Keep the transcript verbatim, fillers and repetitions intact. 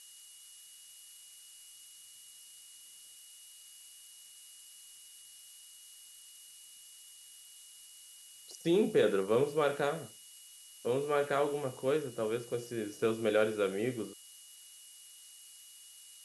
Sim, Pedro, vamos marcar. Vamos marcar alguma coisa, talvez com esses seus melhores amigos.